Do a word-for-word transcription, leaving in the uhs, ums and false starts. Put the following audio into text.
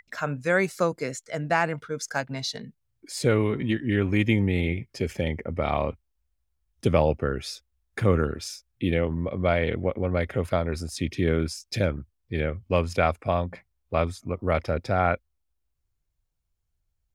become very focused, and that improves cognition. So you're leading me to think about developers, coders. You know, my one of my co-founders and C T Os, Tim, you know, loves Daft Punk, loves Rat-Tat-Tat.